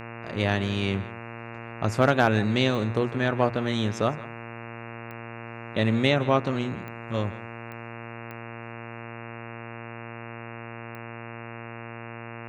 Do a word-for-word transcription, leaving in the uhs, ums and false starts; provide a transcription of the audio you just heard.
يعني اتفرج على المية وانت قلت مية اربعة وتمانين صح؟ يعني مية اربعة وتمانين اه